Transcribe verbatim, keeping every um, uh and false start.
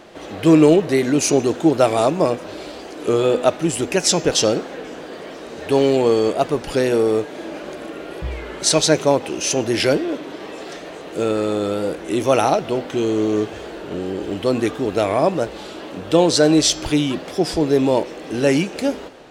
Donnons des leçons de cours d'arabe euh, à plus de quatre cents personnes, dont euh, à peu près euh, cent cinquante sont des jeunes. Euh, et voilà, donc euh, on, on donne des cours d'arabe dans un esprit profondément laïque.